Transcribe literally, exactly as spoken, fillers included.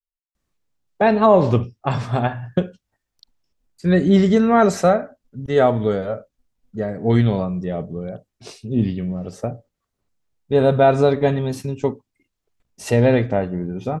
Ben aldım ama şimdi ilgin varsa Diablo'ya, yani oyun olan Diablo'ya ilgin varsa ya da Berserk animesini çok severek takip ediyorsan